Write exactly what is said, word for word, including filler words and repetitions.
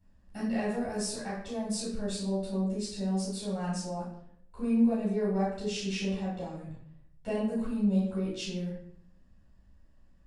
And ever as Sir Ector and Sir Percival told these tales of Sir Launcelot, Queen Guinevere wept as she should have died. Then the queen made great cheer.